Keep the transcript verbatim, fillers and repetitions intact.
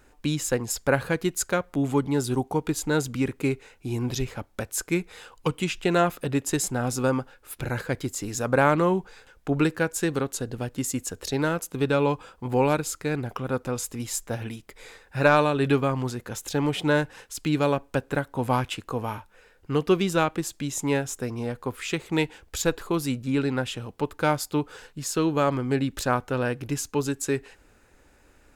Píseň z Prachaticka, původně z rukopisné sbírky Jindřicha Pecky, otištěná v edici s názvem V Prachaticích za bránou, publikaci v roce dva tisíce třináct vydalo volarské nakladatelství Stehlík. Hrála lidová muzika Střemošné, zpívala Petra Kováčiková. Notový zápis písně, stejně jako všechny předchozí díly našeho podcastu, jsou vám, milí přátelé, k dispozici